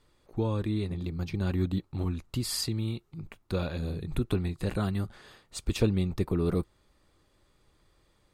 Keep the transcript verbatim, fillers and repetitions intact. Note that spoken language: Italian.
cuori e nell'immaginario di moltissimi in, tutta, eh, in tutto il Mediterraneo, specialmente coloro